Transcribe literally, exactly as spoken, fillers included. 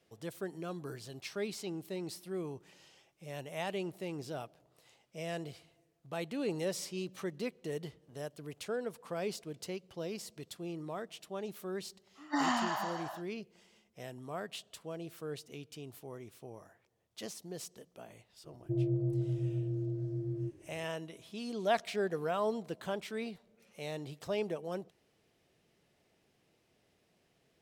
different numbers and tracing things through and adding things up. And by doing this, he predicted that the return of Christ would take place between March twenty-first, eighteen forty-three and March twenty-first, eighteen forty-four. Just missed it by so much. And he lectured around the country, and he claimed at one